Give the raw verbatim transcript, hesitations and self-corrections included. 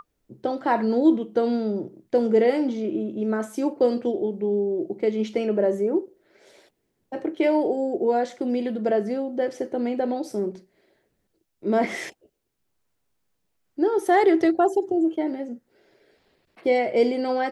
tão carnudo, tão, tão grande e, e macio quanto o do o que a gente tem no Brasil. É porque eu, eu, eu acho que o milho do Brasil deve ser também da Monsanto. Mas, não, sério, eu tenho quase certeza que é mesmo. Que é, ele não é